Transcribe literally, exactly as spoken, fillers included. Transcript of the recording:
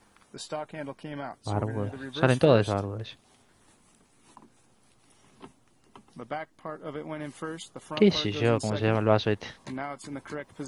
The stock handle came out. So barboas. Salen todas esas barbudas. The back part of it went in first, the front part goes in second. ¿Qué sé yo cómo se llama el vaso este? And now it's in the correct position.